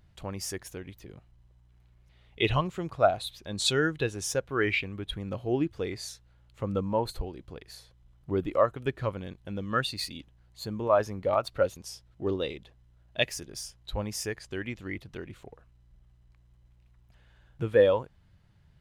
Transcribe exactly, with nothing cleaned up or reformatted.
twenty-six thirty-two. It hung from clasps and served as a separation between the holy place from the most holy place, where the Ark of the Covenant and the mercy seat, symbolizing God's presence, were laid. Exodus twenty-six thirty-three to thirty-four. The veil